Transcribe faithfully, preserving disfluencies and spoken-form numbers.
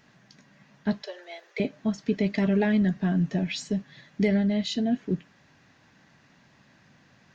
Attualmente ospita i Carolina Panthers della National Football League.